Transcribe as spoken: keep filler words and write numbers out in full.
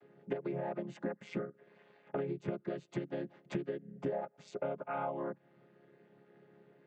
that we have in Scripture. I mean, he took us to the to the depths of our